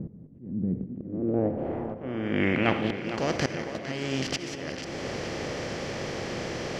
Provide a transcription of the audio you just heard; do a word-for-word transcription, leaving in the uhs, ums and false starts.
Ngọc có thể thấy